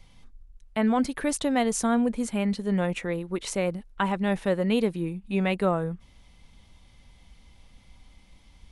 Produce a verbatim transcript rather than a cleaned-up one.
And Monte Cristo made a sign with his hand to the notary, which said, "I have no further need of you, you may go."